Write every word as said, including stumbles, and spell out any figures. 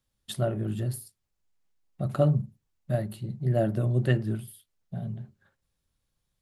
maçlar göreceğiz. Bakalım. Belki ileride umut ediyoruz. Yani